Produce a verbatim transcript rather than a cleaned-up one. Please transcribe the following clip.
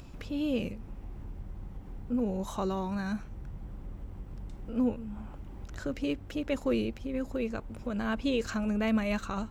พี่หนูขอร้องนะหนูคือพี่พี่ไปคุยพี่ไปคุยกับหัวหน้าพี่อีกครั้งหนึ่งได้ไหมอะคะ